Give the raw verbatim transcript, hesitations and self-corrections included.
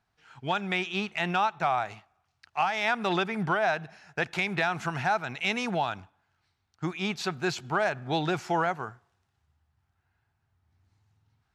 One may eat and not die. I am the living bread that came down from heaven. Anyone who eats of this bread will live forever.